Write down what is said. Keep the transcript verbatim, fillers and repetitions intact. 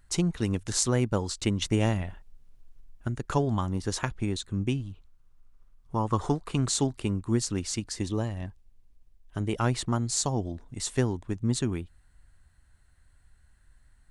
Tinkling of the sleigh bells tinge the air, and the coalman is as happy as can be, while the hulking, sulking grizzly seeks his lair, and the iceman's soul is filled with misery.